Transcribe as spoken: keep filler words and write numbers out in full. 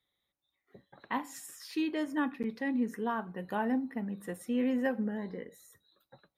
As she does not return his love, the golem commits a series of murders.